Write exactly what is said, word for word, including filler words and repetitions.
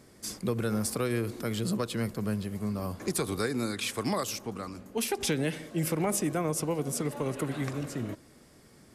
Dobre nastroje, także zobaczymy, jak to będzie wyglądało. I co tutaj? No, jakiś formularz już pobrany? Oświadczenie, informacje i dane osobowe do celów podatkowych i ewidencyjnych.